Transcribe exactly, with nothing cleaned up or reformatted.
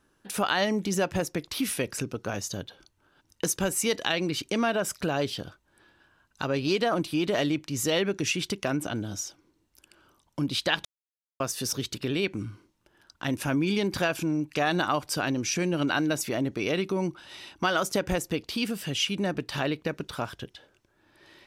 Vor allem dieser Perspektivwechsel begeistert. Es passiert eigentlich immer das Gleiche. Aber jeder und jede erlebt dieselbe Geschichte ganz anders. Und ich dachte, was fürs richtige Leben. Ein Familientreffen, gerne auch zu einem schöneren Anlass wie eine Beerdigung, mal aus der Perspektive verschiedener Beteiligter betrachtet.